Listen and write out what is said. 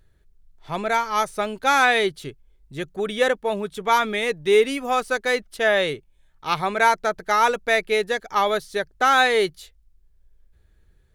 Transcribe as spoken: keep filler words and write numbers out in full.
हमरा आशंका अछि जे कूरियर पहुँचबामे देरी भऽ सकैत छै आ हमरा तत्काल पैकेजक आवश्यकता अछि।